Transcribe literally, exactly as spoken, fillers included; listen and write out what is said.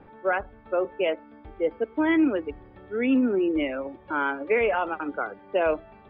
breath-focused discipline was extremely new, uh, very avant-garde. So